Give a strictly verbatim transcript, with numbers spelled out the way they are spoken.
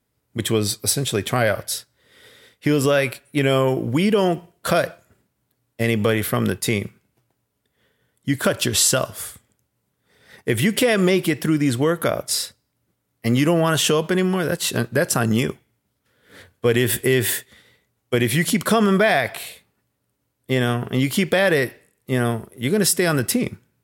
which was essentially tryouts. He was like, you know, we don't cut anybody from the team. You cut yourself. If you can't make it through these workouts and you don't want to show up anymore, that's that's on you. But if if but if you keep coming back, you know, and you keep at it, you know, you're going to stay on the team.